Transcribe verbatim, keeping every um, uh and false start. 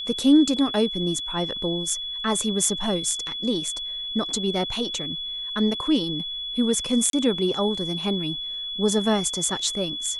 The king did not open these private balls, as he was supposed, at least, not to be their patron, and the queen, who was considerably older than Henry, was averse to such things.